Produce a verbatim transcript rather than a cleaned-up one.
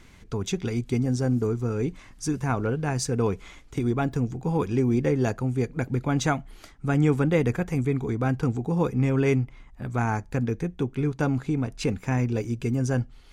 tổ chức lấy ý kiến nhân dân đối với dự thảo luật đất đai sửa đổi, thì Ủy ban Thường vụ Quốc hội lưu ý đây là công việc đặc biệt quan trọng và nhiều vấn đề được các thành viên của Ủy ban Thường vụ Quốc hội nêu lên và cần được tiếp tục lưu tâm khi mà triển khai lấy ý kiến nhân dân.